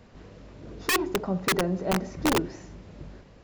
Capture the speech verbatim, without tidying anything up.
He has the confidence and the skills.